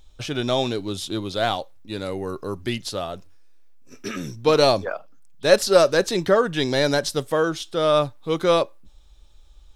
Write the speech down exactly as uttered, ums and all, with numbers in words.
I should have known it was it was out, you know, or, or beat side. But um, yeah. that's uh, that's encouraging, man. That's the first uh, hookup